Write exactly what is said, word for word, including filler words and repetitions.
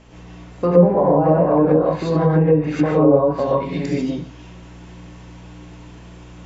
Perform a while order of two hundred fifty-four watts of electricity.